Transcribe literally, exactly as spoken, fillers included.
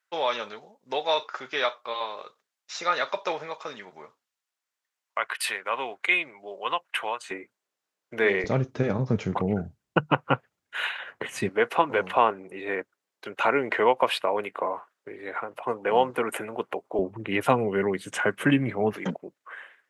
또 많이 안 들고? 너가 그게 약간 시간이 아깝다고 생각하는 이유가 뭐야? 아, 그치. 나도 게임 뭐 워낙 좋아하지. 근데, 짜릿해. 항상 즐거워. 그치. 매판 어, 매판 이제 좀 다른 결과값이 나오니까 이제 한, 한 내 음, 마음대로 되는 것도 없고 예상 외로 이제 잘 풀리는 경우도 있고